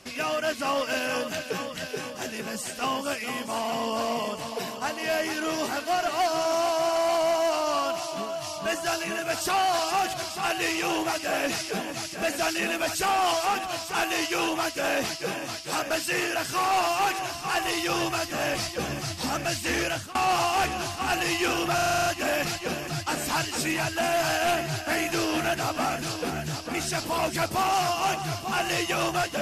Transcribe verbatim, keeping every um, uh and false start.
یار زائل علی مصداق ایمان علی ای روح قرآن بزنین به چاک علی اومده بزنین به چاک علی اومده همه زیر خاک علی اومده همه زیر خاک علی اومده از هر چی علی میدون نبرد میشه پاک پاک علی اومده